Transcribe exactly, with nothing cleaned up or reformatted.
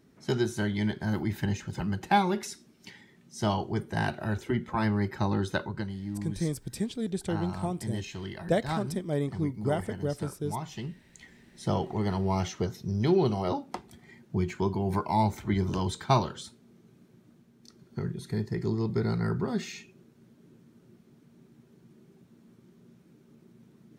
So this is our unit now that we finished with our metallics. So with that, our three primary colors that we're going to use it contains potentially disturbing uh, content. Initially are that done, content might include graphic references. Washing. So we're going to wash with Newland oil, which will go over all three of those colors. So we're just going to take a little bit on our brush.